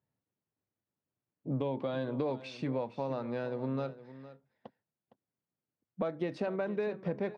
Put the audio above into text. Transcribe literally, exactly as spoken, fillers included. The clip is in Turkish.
Dog aynı. Dog, Shiba falan yani bunlar. Bak geçen ben de Pepe